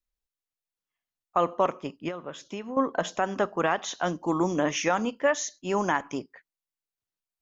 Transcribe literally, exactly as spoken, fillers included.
El pòrtic i el vestíbul estan decorats amb columnes jòniques i un àtic.